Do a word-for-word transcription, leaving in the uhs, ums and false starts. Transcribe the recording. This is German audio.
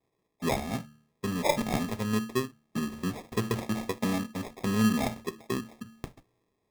Ja, wir müssen andere Mittel wie Hilfsprojektliche Finanzinstrumente prüfen.